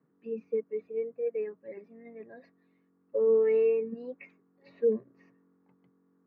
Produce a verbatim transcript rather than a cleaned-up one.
vicepresidente de operaciones de los Phoenix Suns.